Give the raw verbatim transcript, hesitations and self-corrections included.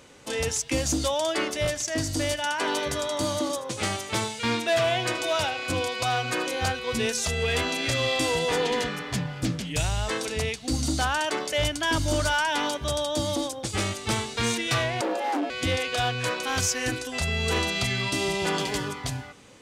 Es que estoy desesperado, vengo a robarte algo de sueño y a preguntarte enamorado si llegan a ser tu dueño.